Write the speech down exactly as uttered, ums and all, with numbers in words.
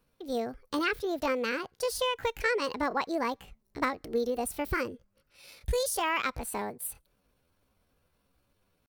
Review, and after you've done that, just share a quick comment about what you like about We Do This for Fun. Please share our episodes.